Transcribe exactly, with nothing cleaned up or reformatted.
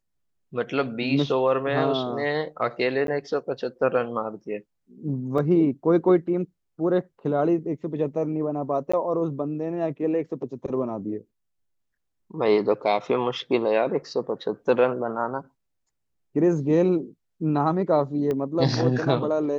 मतलब बीस miss over में हाँ, उसने अकेले ने एक सौ पचहत्तर रन मार दिए। वही कोई कोई टीम पूरे खिलाड़ी एक सौ पचहत्तर नहीं बना पाते और उस बंदे ने अकेले एक सौ पचहत्तर बना दिए। भाई ये तो काफी मुश्किल है यार, एक सौ पचहत्तर रन बनाना। क्रिस गेल नाम ही काफी है, मतलब वो इतना बड़ा ले,